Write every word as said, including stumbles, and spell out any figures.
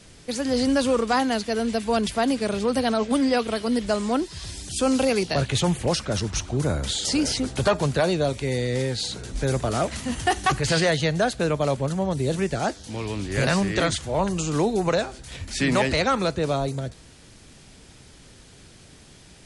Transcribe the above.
Aquestes llegendes urbanes que tanta por ens fan i que resulta que en algun lloc recòndit del món són realitat. Perquè són fosques, obscures. Sí, sí. Tot el contrari del que és Pedro Palau. Aquestes llegendes, Pedro Palau Pons, molt bon dia, és veritat? Molt bon dia, Tenen sí. un trasfons lúgubre. Sí, no pega amb la teva imatge.